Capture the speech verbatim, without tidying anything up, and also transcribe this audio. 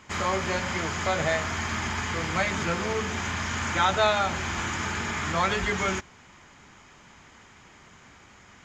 सौ जन के ऊपर है, तो मैं ज़रूर ज़्यादा नॉलेजेबल